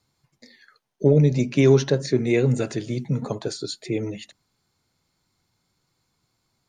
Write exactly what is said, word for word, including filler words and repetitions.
Ohne die geostationären Satelliten kommt das System nicht.